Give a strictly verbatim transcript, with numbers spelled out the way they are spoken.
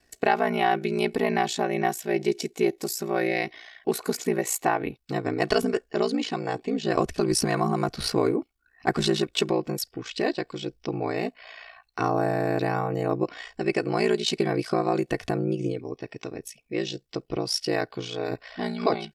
správania, aby neprenášali na svoje deti tieto svoje úzkostlivé stavy. Neviem, ja teraz rozmýšľam nad tým, že odkiaľ by som ja mohla mať tú svoju, akože, že čo bol ten spúšťač, akože to moje, ale reálne, lebo napríklad moji rodičia, keď ma vychovávali, tak tam nikdy nebolo takéto veci. Vieš, že to proste akože ani choď,